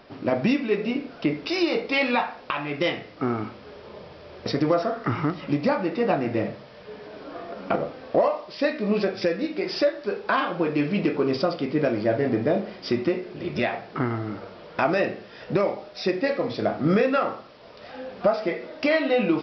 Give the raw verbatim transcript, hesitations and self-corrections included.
La Bible dit que qui était là en Éden? Mm. Est-ce que tu vois ça? Mm-hmm. Le diable était dans Éden. Alors, oh, c'est que nous c'est dit que cet arbre de vie de connaissance qui était dans le jardin d'Éden, c'était le diable. Mm. Amen. Donc, c'était comme cela. Maintenant, parce que quel est le